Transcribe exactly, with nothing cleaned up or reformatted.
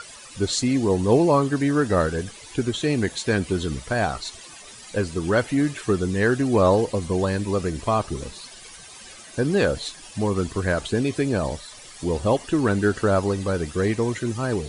The sea will no longer be regarded, to the same extent as in the past, as the refuge for the ne'er-do-well of the land-living populace. And this, more than perhaps anything else, will help to render traveling by the Great Ocean Highway